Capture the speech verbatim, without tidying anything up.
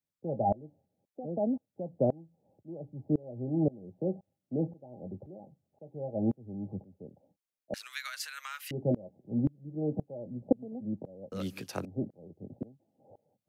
Det var dejligt. Sådan. Sådan. Nu assisterer jeg hende med noget sex. Næste gang er det klar, så kan jeg ringe til hende på sig selv. Så nu vil jeg godt sætte det meget fint. Det kan nok. Men vi, vi, vi, vi, vi, vi, vi, vi, vi kan tage den helt brede ting.